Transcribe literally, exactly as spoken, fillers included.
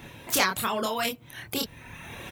假头路的。